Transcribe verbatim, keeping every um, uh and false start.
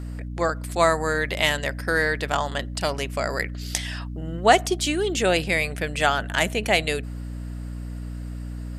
work forward and their career development totally forward. What did you enjoy hearing from John? I think I know